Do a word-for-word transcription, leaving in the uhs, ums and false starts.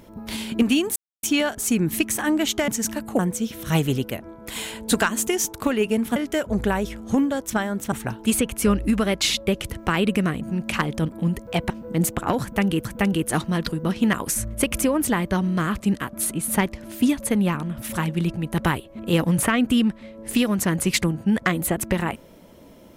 Im Dienst hier sieben Fixangestellte, zwanzig Freiwillige. Zu Gast ist Kollegin Frelte und gleich hundertzweiundzwanzig. Die Sektion Überetsch steckt beide Gemeinden, Kaltern und Epp. Wenn es braucht, dann geht dann geht's auch mal drüber hinaus. Sektionsleiter Martin Atz ist seit vierzehn Jahren freiwillig mit dabei. Er und sein Team vierundzwanzig Stunden einsatzbereit.